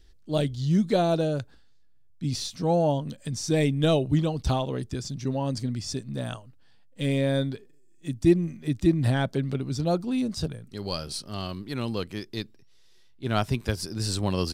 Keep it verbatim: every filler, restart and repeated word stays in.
Like, you got to be strong and say, no, we don't tolerate this, and Juwan's going to be sitting down. And it didn't it didn't happen, but it was an ugly incident. It was. Um, you know, look, it, it – you know, I think that's this is one of those